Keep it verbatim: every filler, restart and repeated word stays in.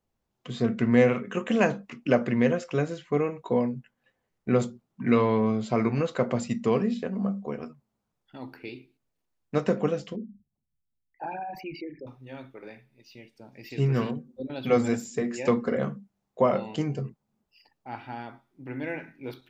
Pues el primer, creo que las la primeras clases fueron con los los alumnos capacitores, ya no me acuerdo. Ah, okey. ¿No te acuerdas tú? Ah, sí, es cierto, ya me acordé, es cierto, es Sí, cierto, sí, ¿no? fueron los Los de primeros días sexto, creo. Cua con quinto. ajá, primero eran los